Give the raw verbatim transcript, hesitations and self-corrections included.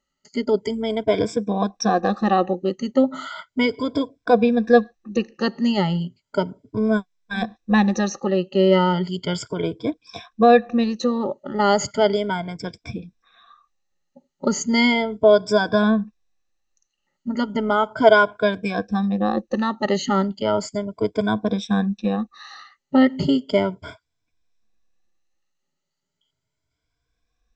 उसके दो तीन महीने पहले से बहुत ज़्यादा खराब हो गई थी, तो मेरे को तो कभी मतलब दिक्कत नहीं आई कब म मैनेजर्स को लेके या लीडर्स को लेके। बट मेरी जो लास्ट वाली मैनेजर थी, उसने बहुत ज़्यादा मतलब दिमाग खराब कर दिया था मेरा, इतना परेशान किया उसने मेरे को, इतना परेशान किया। पर ठीक है अब।